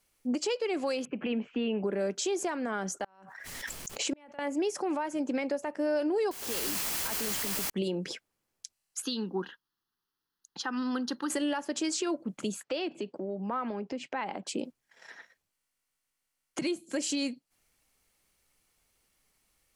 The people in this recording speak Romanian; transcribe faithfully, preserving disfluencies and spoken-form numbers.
de ce ai tu nevoie să te plimbi singură? Ce înseamnă asta? Și mi-a transmis cumva sentimentul ăsta că nu e ok atunci când te plimbi singur. Și am început să-l asociez și eu cu tristețe, cu mamă, uite și pe aia ce tristă și